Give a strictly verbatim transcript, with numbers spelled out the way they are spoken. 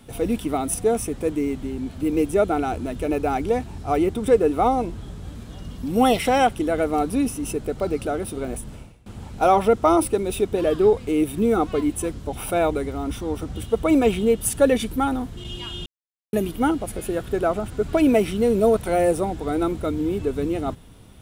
Il a fallu qu'il vende ça, c'était des, des, des médias dans, la, dans le Canada anglais. Alors, il est obligé de le vendre moins cher qu'il l'aurait vendu s'il ne s'était pas déclaré souverainiste. Alors, je pense que M. Pellado est venu en politique pour faire de grandes choses. Je ne peux pas imaginer, psychologiquement, non? Économiquement, parce que ça lui a coûté de l'argent, je ne peux pas imaginer une autre raison pour un homme comme lui de venir en politique.